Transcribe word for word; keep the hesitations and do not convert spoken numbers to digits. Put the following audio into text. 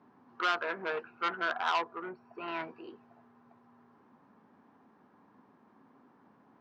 Brotherhood for her album Sandy.